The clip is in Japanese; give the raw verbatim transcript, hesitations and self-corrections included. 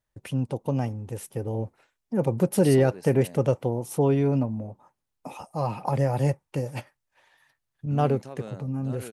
ピンとこないんですけど、やっぱ物理そうやってる人ですね。だとそういうのも、あ、ああれあれってなるっうん、多てこと分なるなんです